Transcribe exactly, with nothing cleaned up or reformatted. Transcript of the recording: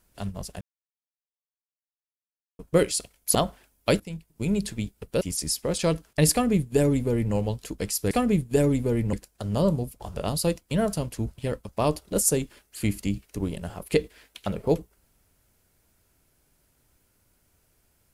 and not any version. So now I think we need to be the best. This is first chart, and it's gonna be very very normal to expect. It's gonna be very very normal another move on the downside in our time to hear about, let's say, fifty-three and a half K, and I hope